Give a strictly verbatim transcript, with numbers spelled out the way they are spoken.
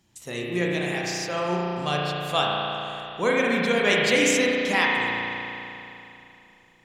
Today we are going to have so much fun. We're going to be joined by Jason Kaplan.